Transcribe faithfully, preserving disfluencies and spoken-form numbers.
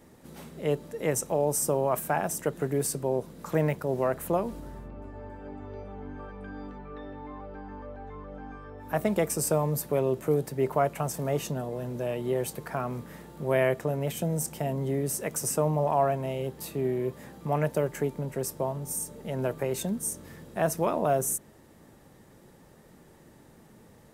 It is also a fast, reproducible clinical workflow. I think exosomes will prove to be quite transformational in the years to come, where clinicians can use exosomal R N A to monitor treatment response in their patients, as well as